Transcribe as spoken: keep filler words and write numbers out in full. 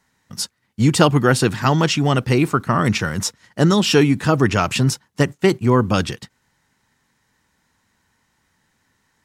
You tell Progressive how much you want to pay for car insurance, and they'll show you coverage options that fit your budget.